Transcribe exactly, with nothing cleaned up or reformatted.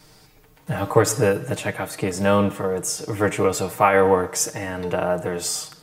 Now, of course, the, the Tchaikovsky is known for its virtuoso fireworks, and uh, there's